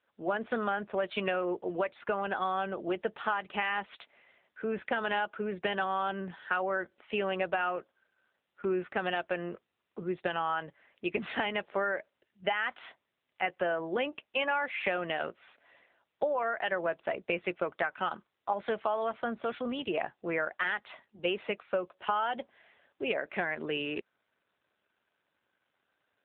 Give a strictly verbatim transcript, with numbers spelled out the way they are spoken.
once a month, let you know what's going on with the podcast, who's coming up, who's been on, how we're feeling about who's coming up and who's been on. You can sign up for that at the link in our show notes or at our website, basic folk dot com. Also follow us on social media. We are at Basic Folk Pod. We are currently